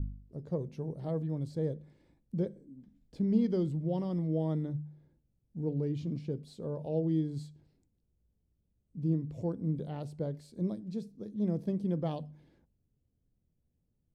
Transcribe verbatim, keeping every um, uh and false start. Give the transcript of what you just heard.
a coach, or however you want to say it. That, to me, those one-on-one relationships are always the important aspects. And like just, you know, thinking about